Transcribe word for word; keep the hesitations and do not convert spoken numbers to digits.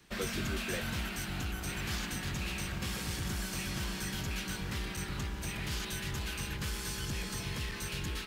s'il vous plaît.